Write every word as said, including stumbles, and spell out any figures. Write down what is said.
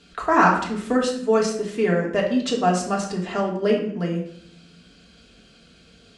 Kraft, who first voiced the fear that each of us must have held latently,